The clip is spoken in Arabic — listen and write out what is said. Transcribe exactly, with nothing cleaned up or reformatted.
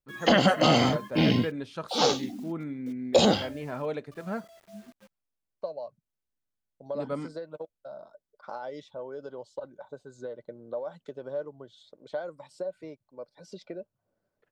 بتحب تسمع تحب إن الشخص اللي يكون يغنيها هو اللي كاتبها؟ طبعا امال يبقى احساس م... ازاي ان هو هيعيشها ويقدر يوصل لي الاحساس ازاي، لكن لو واحد كاتبها له مش مش عارف، بحسها فيك، ما بتحسش كده؟